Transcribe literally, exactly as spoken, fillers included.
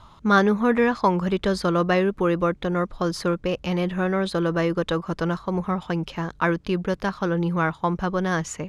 মানুহৰ দ্বাৰা সংঘটিত জলবায়ুৰ পৰিৱৰ্তনৰ ফলস্বৰূপে এনেধৰণৰ জলবায়ুগত ঘটনাসমূহৰ সংখ্যা আৰু তীব্ৰতা সলনি হোৱাৰ সম্ভাৱনা আছে।